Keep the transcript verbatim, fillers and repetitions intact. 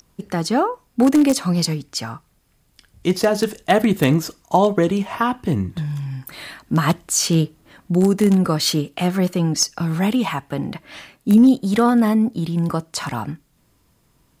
있다죠? 모든 게 정해져 있죠. It's as if everything's already happened. 음, 마치 모든 것이 everything's already happened. 이미 일어난 일인 것처럼.